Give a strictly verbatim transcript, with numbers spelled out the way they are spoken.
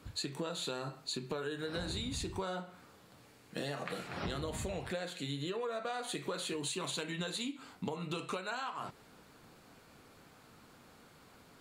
C'est quoi ça? C'est pas les nazis? C'est quoi? Merde. Il y a un enfant en classe qui dit « Oh là-bas, c'est quoi? C'est aussi un salut nazi? Bande de connards !»